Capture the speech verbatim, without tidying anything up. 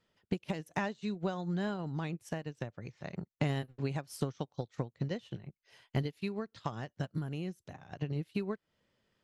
Because as you well know, mindset is everything. And we have social cultural conditioning. And if you were taught that money is bad, and if you were